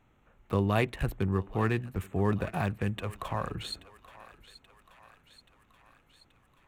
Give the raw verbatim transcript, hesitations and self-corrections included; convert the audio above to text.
The light has been reported before the advent of cars.